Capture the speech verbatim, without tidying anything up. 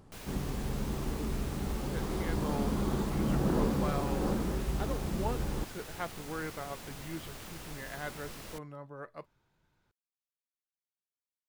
Have to worry about the user keeping your address and phone number up